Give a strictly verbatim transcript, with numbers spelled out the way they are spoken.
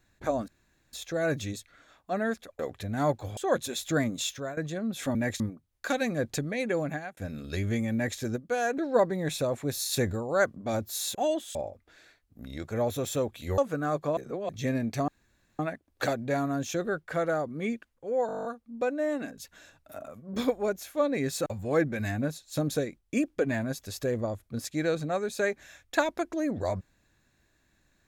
repellent strategies unearthed soaked in alcohol. Sorts of strange stratagems, from next to cutting a tomato in half and leaving it next to the bed, to rubbing yourself with cigarette butts. Also, you could also soak yourself in alcohol, gin and tonic, cut down on sugar, cut out meat, or bananas. Uh, but what's funny is some avoid bananas. Some say eat bananas to stave off mosquitoes, and others say topically rub